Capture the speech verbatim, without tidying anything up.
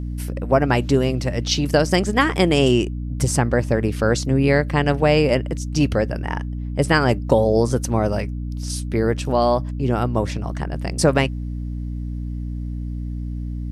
what am I doing to achieve those things? Not in a December thirty-first New Year kind of way. It, it's deeper than that. It's not like goals. It's more like spiritual, you know, emotional kind of thing. So my